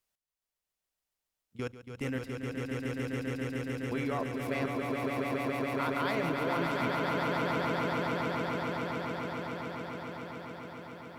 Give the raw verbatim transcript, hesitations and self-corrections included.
Your dinner, we are family. I am one.